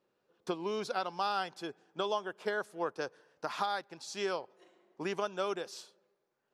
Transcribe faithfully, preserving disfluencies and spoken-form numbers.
to lose out of mind, to no longer care for, to, to hide, conceal, leave unnoticed.